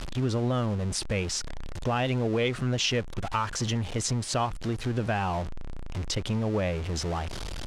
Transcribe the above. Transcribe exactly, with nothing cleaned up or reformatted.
He was alone in space, gliding away from the ship with oxygen hissing softly through the valve and ticking away his life.